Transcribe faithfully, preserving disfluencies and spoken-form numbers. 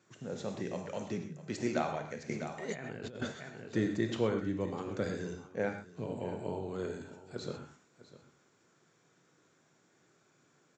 Altså om det, om, om det bestilt arbejde, ganske enkelt arbejde. Ja, men altså, det, det tror jeg, vi var mange, der havde. Ja. Og, og, og øh, altså...